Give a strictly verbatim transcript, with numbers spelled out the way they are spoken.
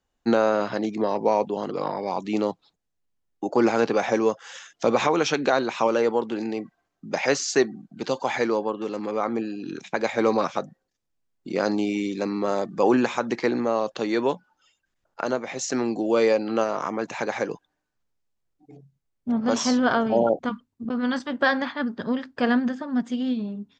هنيجي مع بعض وهنبقى مع بعضينا وكل حاجة تبقى حلوة. فبحاول أشجع اللي حواليا برضو، لأني بحس بطاقة حلوة برضو لما بعمل حاجة حلوة مع حد. يعني لما بقول لحد كلمة طيبة، أنا بحس من جوايا إن أنا عملت حاجة حلوة. والله بس حلو قوي. اه طب بمناسبة بقى ان احنا بنقول الكلام ده، طب ما تيجي